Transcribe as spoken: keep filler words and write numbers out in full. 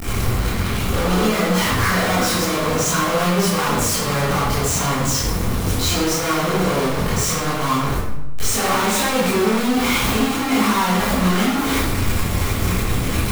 Even Alex was able to sign away his rights to her adopted sons. She was now legally a single mom. So I started Googling anything that had women